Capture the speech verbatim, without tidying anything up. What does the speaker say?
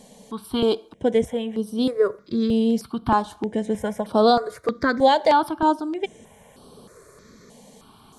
você poder ser invisível e escutar, tipo, o que as pessoas estão falando. Tipo, tá do lado dela, só que elas não me veem.